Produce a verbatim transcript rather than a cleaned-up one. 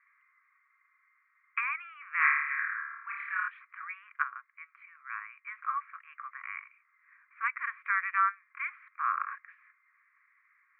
Any vector which goes three up and two right is also equal to A. So I could have started on this box